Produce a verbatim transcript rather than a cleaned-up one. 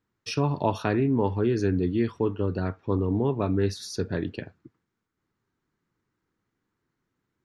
شاه آخرین ماههای زندگی خود را در پاناما و مصر سپری کرد.